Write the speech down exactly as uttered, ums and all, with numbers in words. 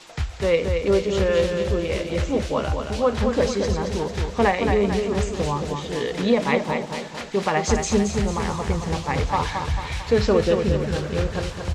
对，因为就是女主也也复活了，不过很可惜是男主后来因为女主的死亡就是一夜白头，就本来是青丝的嘛，然后变成了白发，这是我觉得挺遗憾的，因为他